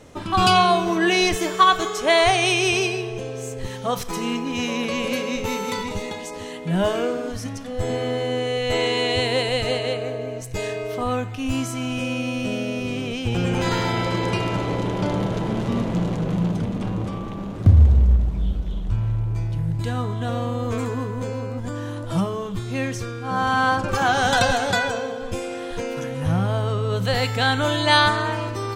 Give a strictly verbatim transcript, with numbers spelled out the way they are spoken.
Only half a taste of tears knows a taste for kissing. You don't know home here's far, for love they cannot lie.